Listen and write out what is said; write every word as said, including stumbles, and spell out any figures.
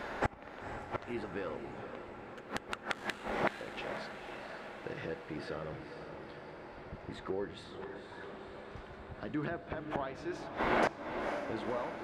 He's available. That chest, that headpiece on him. He's gorgeous. I do have pen prices as well.